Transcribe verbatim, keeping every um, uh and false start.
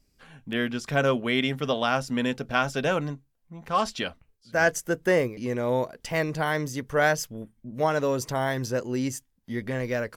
They're just kind of waiting for the last minute to pass it out, and it cost you. That's the thing, you know, ten times you press, one of those times at least, you're going to get a